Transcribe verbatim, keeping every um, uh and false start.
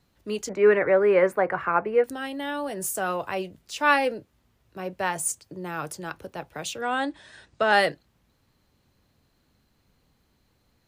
me to do, and it really is like a hobby of mine now. And so I try my best now to not put that pressure on, but